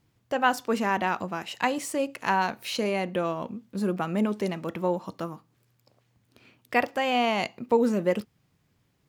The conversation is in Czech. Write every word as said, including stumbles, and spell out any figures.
Ta vás požádá o váš I S I C a vše je do zhruba minuty nebo dvou hotovo. Karta je pouze virtuální.